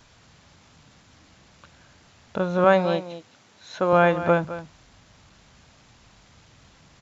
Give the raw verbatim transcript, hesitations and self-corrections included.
позвонить свадьбы